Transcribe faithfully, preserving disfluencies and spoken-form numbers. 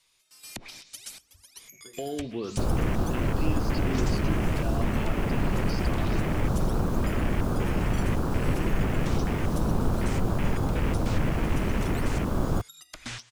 All wood.